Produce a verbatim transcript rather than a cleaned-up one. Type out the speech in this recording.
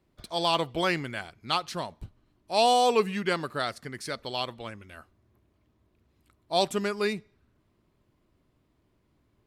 a lot of blame in that, not Trump. All of you Democrats can accept a lot of blame in there. Ultimately,